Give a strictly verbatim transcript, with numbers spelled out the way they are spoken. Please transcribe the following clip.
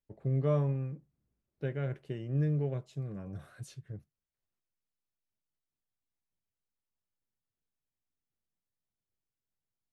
공감대가 그렇게 있는 것 같지는 않아, 지금.